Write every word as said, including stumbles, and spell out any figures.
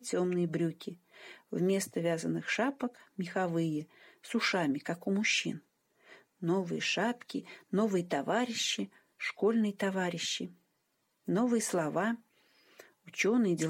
темные брюки. Вместо вязаных шапок – меховые, с ушами, как у мужчин. Новые шапки, новые товарищи, школьные товарищи. Новые слова, ученые,